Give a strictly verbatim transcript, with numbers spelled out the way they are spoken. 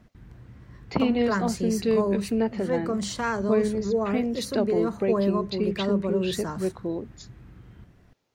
Francis Ghost Recon Shadows War es un videojuego publicado por Ubisoft.